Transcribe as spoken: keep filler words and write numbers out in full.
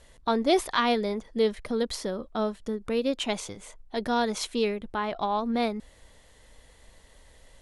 On this island lived Calypso of the braided tresses, a goddess feared by all men.